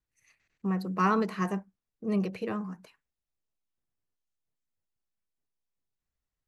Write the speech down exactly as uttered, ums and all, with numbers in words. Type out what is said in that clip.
정말 좀 마음을 다잡는 게 필요한 것 같아요.